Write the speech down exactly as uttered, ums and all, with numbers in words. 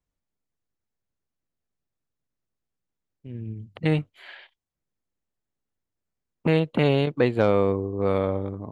Ừ. Thế thế thế bây giờ ờ,